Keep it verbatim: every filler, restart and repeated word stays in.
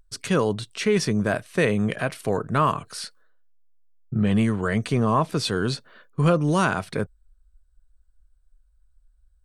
was killed chasing that thing at Fort Knox. Many ranking officers who had laughed at